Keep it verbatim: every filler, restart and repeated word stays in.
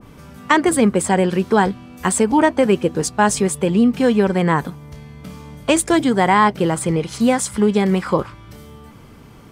Antes de empezar el ritual, asegúrate de que tu espacio esté limpio y ordenado. Esto ayudará a que las energías fluyan mejor.